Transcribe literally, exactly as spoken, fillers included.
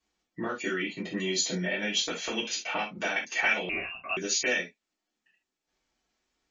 Mercury continues to manage the Philips Pop back catalog to this day.